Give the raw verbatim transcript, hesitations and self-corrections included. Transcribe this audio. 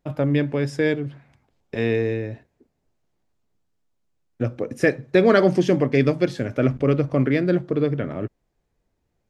también puede ser. eh, los po- se- tengo una confusión porque hay dos versiones. Están los porotos con rienda y los porotos granados.